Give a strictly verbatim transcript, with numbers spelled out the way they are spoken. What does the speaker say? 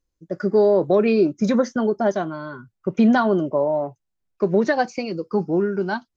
일단 그거 머리 뒤집어 쓰는 것도 하잖아. 그 빛 나오는 거. 그 모자 같이 생겨. 너 그거 모르나?